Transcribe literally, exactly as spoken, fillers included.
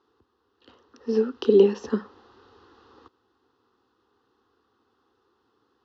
звуки леса